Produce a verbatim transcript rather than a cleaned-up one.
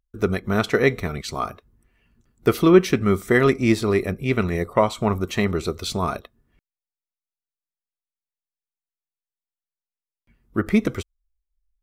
the McMaster egg counting slide. The fluid should move fairly easily and evenly across one of the chambers of the slide. Repeat the